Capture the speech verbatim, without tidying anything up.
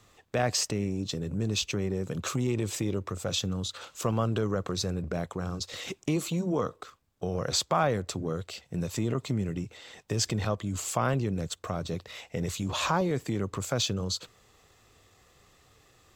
backstage and administrative and creative theater professionals from underrepresented backgrounds. If you work or aspire to work in the theater community, this can help you find your next project. And if you hire theater professionals,